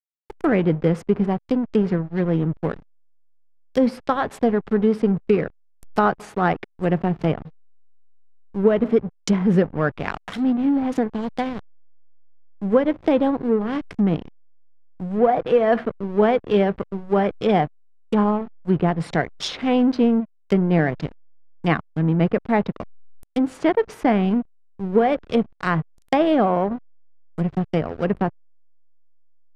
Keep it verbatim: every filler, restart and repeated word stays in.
separated this because I think these are really important. Those thoughts that are producing fear, thoughts like, what if I fail? What if it doesn't work out? I mean, who hasn't thought that? What if they don't like me? What if, what if, what if? Y'all, we got to start changing the narrative. Now, let me make it practical. Instead of saying, what if I fail? What if I fail? What if I